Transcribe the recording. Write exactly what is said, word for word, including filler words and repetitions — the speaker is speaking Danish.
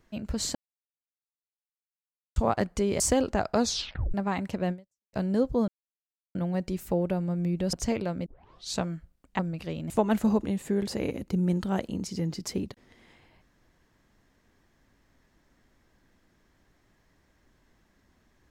en på så tror, at det er selv, der også af vejen kan være med at nedbryde nogle af de fordomme og myter, som taler om, et, som er migræne. Får man forhåbentlig en følelse af, at det er mindre ens identitet.